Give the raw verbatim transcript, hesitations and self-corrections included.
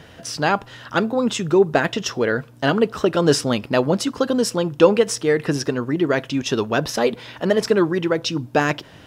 Snap, I'm going to go back to Twitter and I'm going to click on this link. Now, once you click on this link, don't get scared because it's going to redirect you to the website and then it's going to redirect you back